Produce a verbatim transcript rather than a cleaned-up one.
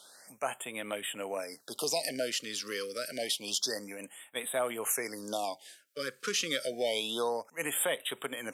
batting emotion away, because that emotion is real, that emotion is genuine, and it's how you're feeling now. By pushing it away, you're, in effect, you're putting it in a